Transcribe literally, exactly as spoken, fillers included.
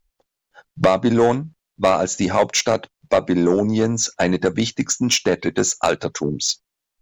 Babylon war als die Hauptstadt Babyloniens eine der wichtigsten Städte des Altertums.